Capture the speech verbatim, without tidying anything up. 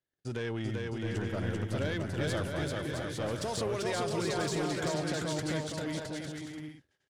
Today we today we drink on here. Today is our Friday. So it's also one of the options when you call text tweet.